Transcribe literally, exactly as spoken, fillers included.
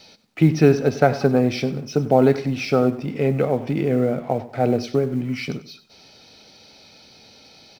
Peter's assassination symbolically showed the end of the era of palace revolutions.